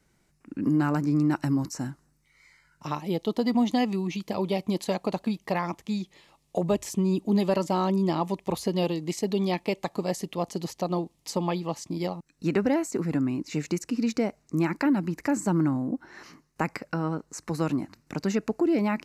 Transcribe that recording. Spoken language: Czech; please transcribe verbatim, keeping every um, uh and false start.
naladění na emoce. A je to tedy možné využít a udělat něco jako takový krátký, obecný, univerzální návod pro seniory, když se do nějaké takové situace dostanou, co mají vlastně dělat? Je dobré si uvědomit, že vždycky, když jde nějaká nabídka za mnou, tak uh, zpozornět. Protože pokud je nějaký